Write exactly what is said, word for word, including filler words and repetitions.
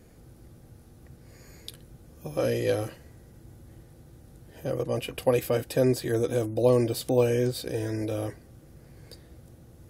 I uh, have a bunch of twenty-five tens here that have blown displays, and uh,